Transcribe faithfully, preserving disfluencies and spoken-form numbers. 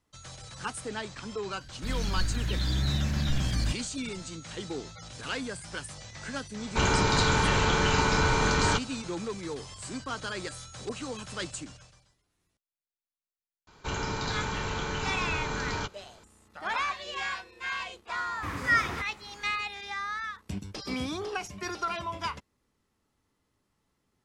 かつてない感動が君を待ち受ける。 ピーシー エンジン待望ダライアスプラスくがつにじゅういちにち シーディー ロムロム用スーパーダライアス好評発売中。トラビアンナイト始まるよ。みんな知ってるドラえもんが